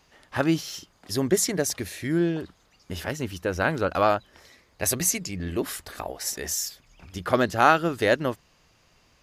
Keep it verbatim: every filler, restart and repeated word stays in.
habe ich so ein bisschen das Gefühl, ich weiß nicht, wie ich das sagen soll, aber dass so ein bisschen die Luft raus ist. Die Kommentare werden auf